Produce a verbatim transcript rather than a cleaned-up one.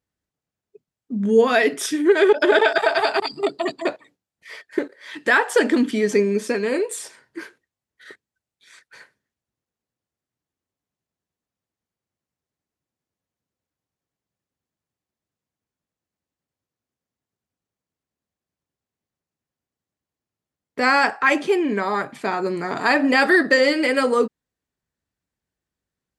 What? That's a confusing sentence. That I cannot fathom that. I've never been in a lo